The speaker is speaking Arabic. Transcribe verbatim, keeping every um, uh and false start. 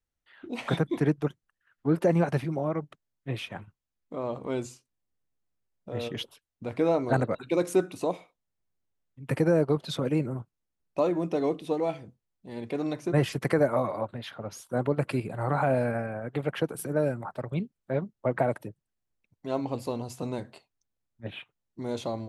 وكتبت ريد بارت، وقلت انهي واحده فيهم اقرب. ماشي يا عم. اه ماشي. آه. ماشي قشطه. ده كده ما... انا ده بقى، كده كسبت صح؟ انت كده جاوبت سؤالين اه. طيب وانت جاوبت سؤال واحد، يعني كده انا كسبت. ماشي انت كده اه اه ماشي خلاص. انا بقول لك ايه، انا هروح اجيب لك شويه اسئله محترمين فاهم، وارجع لك تاني. يا عم خلصان، هستناك. ماشي. ماشي يا عم.